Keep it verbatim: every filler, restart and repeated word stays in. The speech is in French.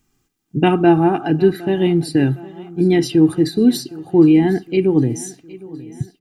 Barbara a deux frères et une sœur, Ignacio Jesús, Julián et Lourdes.